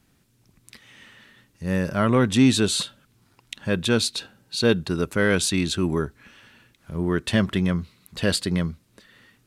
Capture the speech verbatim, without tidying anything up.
Uh, our Lord Jesus had just said to the Pharisees who were who were tempting him, testing him,